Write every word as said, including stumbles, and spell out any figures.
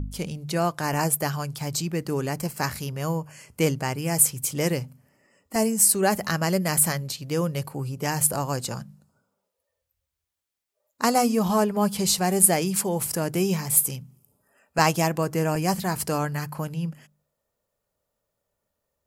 که اینجا غرض دهانکجی به دولت فخیمه و دلبری از هیتلره. در این صورت عمل نسنجیده و نکوهیده است آقا جان. علیه حال ما کشور ضعیف و افتاده‌ای هستیم و اگر با درایت رفتار نکنیم